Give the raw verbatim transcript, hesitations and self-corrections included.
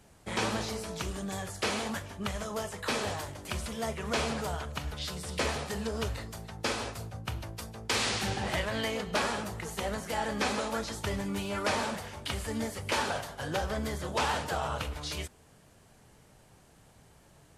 She's a juvenile scam, never was a quitter, tasted like a raindrop. She's got the look. Heavenly bound, cause heaven's got a number when she's spinning me around. Kissing is a color, a loving is a wild dog. She's